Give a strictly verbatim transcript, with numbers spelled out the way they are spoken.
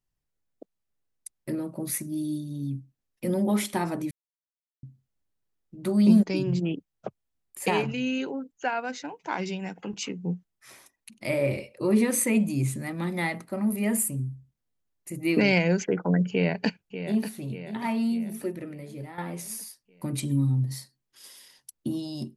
Eu não consegui. Eu não gostava de do indie, Entendi. sabe? Ele usava chantagem, né, contigo. É, hoje eu sei disso, né? Mas na época eu não via assim, entendeu? É, eu sei como é que é. Enfim, aí foi para Minas Gerais, continuamos. E